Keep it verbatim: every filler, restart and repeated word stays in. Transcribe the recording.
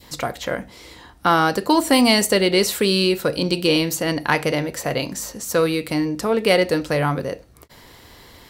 structure. Uh, the cool thing is that it is free for indie games and academic settings, so you can totally get it and play around with it.